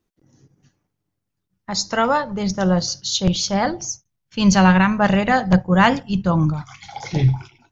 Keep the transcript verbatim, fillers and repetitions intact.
Es troba des de les Seychelles fins a la Gran Barrera de Corall i Tonga.